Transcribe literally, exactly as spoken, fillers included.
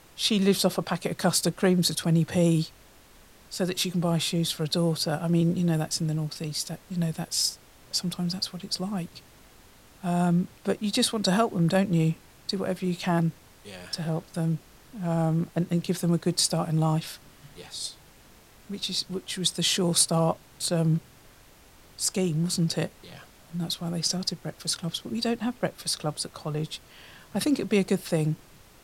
she lives off a packet of custard creams for twenty p so that she can buy shoes for her daughter. I mean, you know, that's in the northeast. That, you know, that's sometimes that's what it's like. Um, but you just want to help them, don't you? Do whatever you can yeah. to help them um, and, and give them a good start in life. Yes. Which is which was the Sure Start um, scheme, wasn't it? Yeah. And that's why they started breakfast clubs. But we don't have breakfast clubs at college. I think it'd be a good thing.